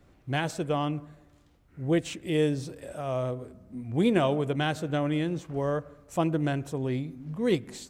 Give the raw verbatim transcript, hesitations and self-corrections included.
Macedon, which is, uh, we know the Macedonians were fundamentally Greeks.